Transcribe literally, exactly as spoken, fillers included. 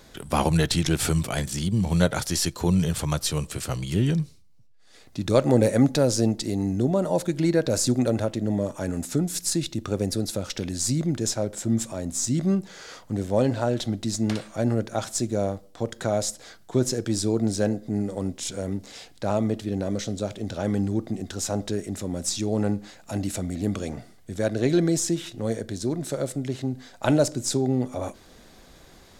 Warum der Titel fünf eins sieben, hundertachtzig Sekunden Information für Familien? Die Dortmunder Ämter sind in Nummern aufgegliedert. Das Jugendamt hat die Nummer einundfünfzig, die Präventionsfachstelle sieben, deshalb fünf eins sieben. Und wir wollen halt mit diesen hundertachtziger Podcast kurze Episoden senden und ähm, damit, wie der Name schon sagt, in drei Minuten interessante Informationen an die Familien bringen. Wir werden regelmäßig neue Episoden veröffentlichen, anlassbezogen, aber